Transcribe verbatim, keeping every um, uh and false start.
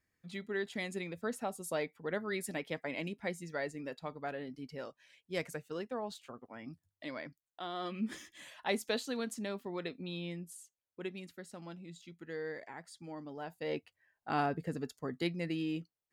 Jupiter transiting the first house is like, for whatever reason, I can't find any Pisces rising that talk about it in detail. Yeah, because I feel like they're all struggling. Anyway, um, I especially want to know for what it means, what it means for someone whose Jupiter acts more malefic uh, because of its poor dignity.